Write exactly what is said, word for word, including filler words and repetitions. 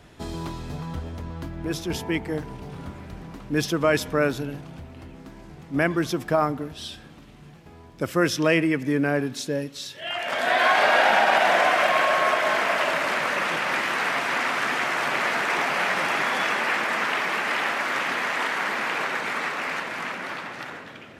Mister Speaker, Mister Vice President, members of Congress, the First Lady of the United States.